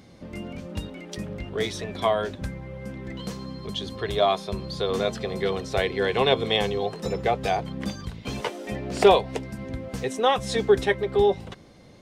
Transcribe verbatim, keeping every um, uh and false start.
racing card, which is pretty awesome. So that's going to go inside here. I don't have the manual, but I've got that. So it's not super technical.